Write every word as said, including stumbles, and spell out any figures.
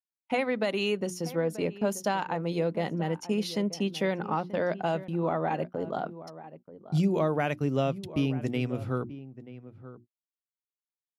Hey, everybody, this is Rosie Acosta. I'm a yoga and meditation teacher and author of You Are Radically Loved. You Are Radically Loved being the name of her